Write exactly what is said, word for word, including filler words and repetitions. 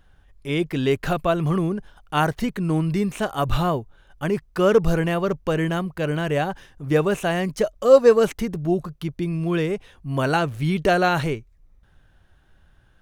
एक लेखापाल म्हणून, आर्थिक नोंदींचा अभाव आणि कर भरण्यावर परिणाम करणाऱ्या व्यवसायांच्या अव्यवस्थित बूककीपिंगमुळे मला वीट आला आहे.